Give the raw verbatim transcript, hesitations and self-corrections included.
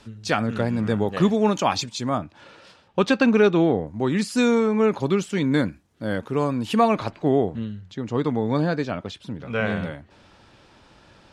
지 않을까 했는데 뭐 그 네. 부분은 좀 아쉽지만 어쨌든 그래도 뭐 일 승을 거둘 수 있는 네, 그런 희망을 갖고 음. 지금 저희도 뭐 응원해야 되지 않을까 싶습니다. 네. 네.